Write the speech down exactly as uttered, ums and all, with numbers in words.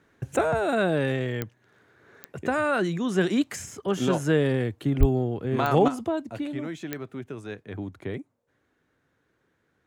אתה... אתה יוזר איקס, או שזה כאילו רוזבד? הכינוי שלי בטוויטר זה אהוד קיי.